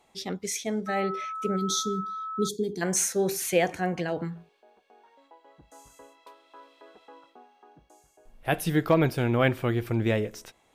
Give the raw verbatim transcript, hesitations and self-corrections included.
Ein bisschen, weil die Menschen nicht mehr ganz so sehr dran glauben. Herzlich willkommen zu einer neuen Folge von Wer jetzt?